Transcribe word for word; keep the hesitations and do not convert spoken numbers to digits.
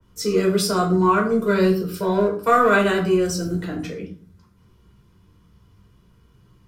He oversaw the modern growth of far-right ideas in the country.